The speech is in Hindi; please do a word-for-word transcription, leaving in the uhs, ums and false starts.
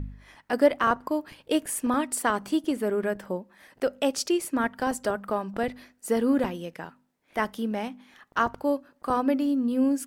अगर आपको एक स्मार्ट साथी की ज़रूरत हो तो H T Smartcast dot com पर ज़रूर आइएगा, ताकि मैं आपको कॉमेडी, न्यूज़,